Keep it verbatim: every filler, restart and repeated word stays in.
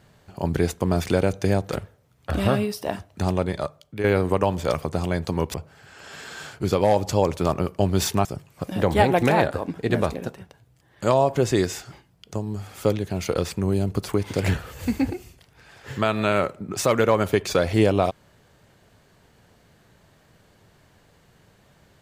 om brist på mänskliga rättigheter. Ja, just det. Det, handlade, det var de som gör, för att det handlar inte om upp utav avtalet utan om hur snabbt de hängt med i debatten. Ja, precis. De följer kanske Özz igen på Twitter. Men eh, Saudiarabien fick så här hela